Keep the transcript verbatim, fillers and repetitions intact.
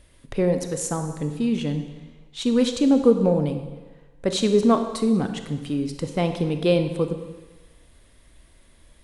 Appearance with some confusion, she wished him a good morning, but she was not too much confused to thank him again for the